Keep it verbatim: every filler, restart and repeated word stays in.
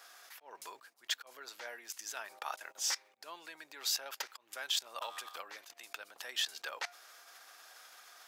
four book, which covers various design patterns. Don't limit yourself to conventional object-oriented implementations though.